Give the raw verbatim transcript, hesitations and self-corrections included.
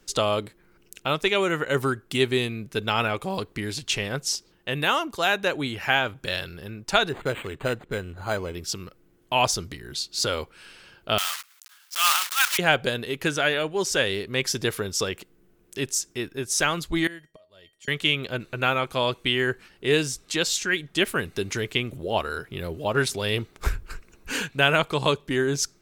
dog. I don't think I would have ever given the non-alcoholic beers a chance. And now I'm glad that we have been, and Tud especially. Tud's been highlighting some awesome beers. So, uh, so I'm glad we have been, because I, I will say it makes a difference. Like, it's it, it sounds weird, but like drinking a, a non-alcoholic beer is just straight different than drinking water. You know, water's lame. Non-alcoholic beer is